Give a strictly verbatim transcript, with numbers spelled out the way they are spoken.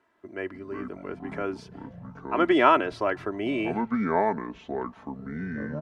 maybe you leave them with, because I'm gonna be honest, like for me, I'm gonna be honest, like for me,